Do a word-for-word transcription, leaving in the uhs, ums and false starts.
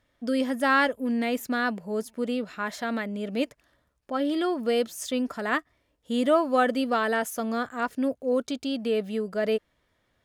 दुई हजार उन्नाइसमा भोजपुरी भाषामा निर्मित पहिलो वेब श्रृङ्खला हिरो वर्दीवालासँग आफ्नो ओटिटी डेब्यू गरे।